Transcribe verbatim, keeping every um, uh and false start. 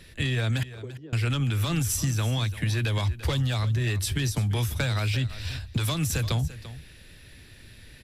Et à mercredi, un jeune homme de vingt-six ans accusé d'avoir poignardé et tué son beau-frère âgé de vingt-sept ans